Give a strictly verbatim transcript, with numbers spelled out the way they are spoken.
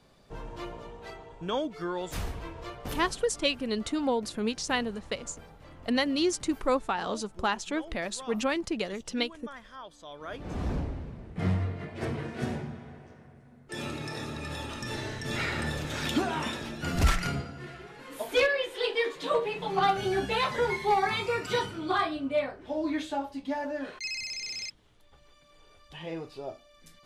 No, girls. The cast was taken in two molds from each side of the face, and then these two profiles of plaster of Paris were joined together to make the my house, all right? Seriously, there's two people lying in your bathroom floor and they're just lying there. Pull yourself together. Hey, what's up?